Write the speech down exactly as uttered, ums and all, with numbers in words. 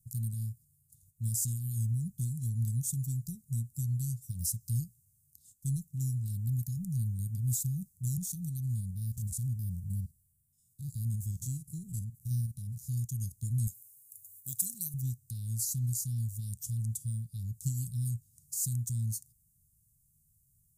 Canada mà xê rờ a muốn tuyển dụng những sinh viên tốt nghiệp gần đây hoặc là sắp tới, với mức lương là năm mươi tám nghìn không trăm bảy mươi sáu đến sáu mươi lăm nghìn ba trăm sáu mươi ba một năm. Có cả những vị trí cố định và tạm thời cho đợt tuyển này. Vị trí làm việc tại Summerside và Charlottetown ở pê e i Saint John's